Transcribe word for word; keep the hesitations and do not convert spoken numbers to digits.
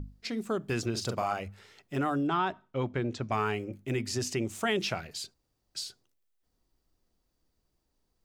searching for a business to buy and are not open to buying an existing franchise.